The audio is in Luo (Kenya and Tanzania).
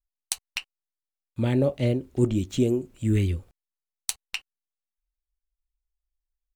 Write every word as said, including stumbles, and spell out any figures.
Mano en odiechieng’ yweyo.